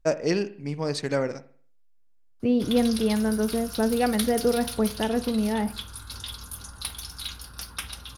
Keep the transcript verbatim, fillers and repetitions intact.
él mismo decir la verdad. Sí, y entiendo. Entonces, básicamente tu respuesta resumida es